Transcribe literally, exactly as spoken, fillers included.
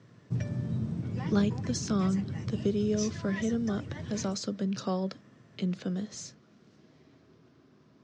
Like the song, the video for Hit 'Em Up has also been called infamous.